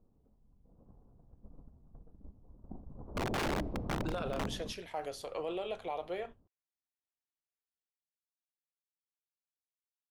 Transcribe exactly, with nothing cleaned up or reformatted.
لا لا، مش هنشيل حاجة الصراحة. ولا أقول لك العربية.